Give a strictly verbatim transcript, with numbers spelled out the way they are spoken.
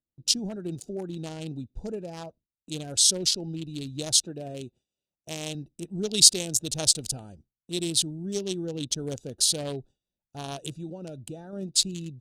two hundred forty-nine. We put it out in our social media yesterday, and it really stands the test of time. It is really, really terrific. So uh, if you want a guaranteed